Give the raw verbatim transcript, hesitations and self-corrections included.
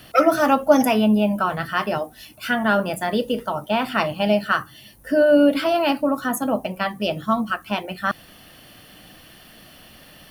คุณลูกค้ารบกวนใจเย็น ๆ ก่อนนะคะ เดี๋ยวทางเราเนี่ยจะรีบติดต่อแก้ไขให้เลยค่ะ คือถ้ายังไงคุณลูกค้าสะดวกเป็นการเปลี่ยนห้องพักแทนไหมคะ?